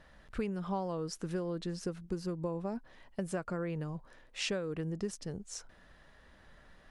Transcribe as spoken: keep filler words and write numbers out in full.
Between the hollows, the villages of Bezubova and Zakharino showed in the distance.